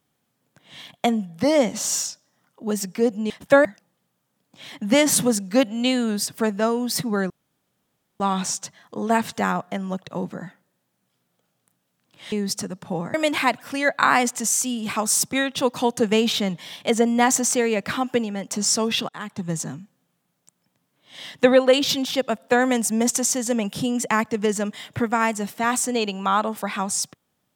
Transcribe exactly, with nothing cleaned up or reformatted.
And this was good news. Third, this was good news for those who were lost, left out, and looked over. News to the poor. Sermon had clear eyes to see how spiritual cultivation is a necessary accompaniment to social activism. The relationship of Thurman's mysticism and King's activism provides a fascinating model for how